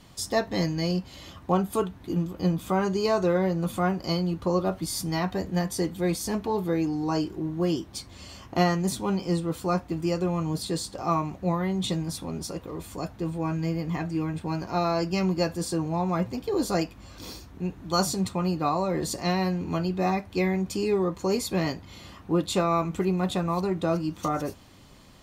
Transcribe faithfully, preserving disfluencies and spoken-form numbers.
step in. They one foot in, in front of the other in the front, and you pull it up, you snap it, and that's it. Very simple, very lightweight. And this one is reflective. The other one was just um, orange, and this one's like a reflective one. They didn't have the orange one. Uh, again, we got this in Walmart. I think it was like less than twenty dollars, and money back guarantee or replacement, which um, pretty much on all their doggy product.